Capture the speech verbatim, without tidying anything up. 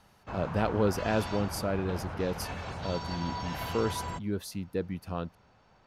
Uh, that was as one-sided as it gets. Uh, the, the first U F C debutant